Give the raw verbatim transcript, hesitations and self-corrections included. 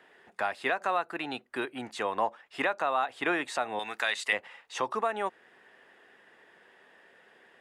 平川クリニック院長の平川博之さんをお迎えして職場に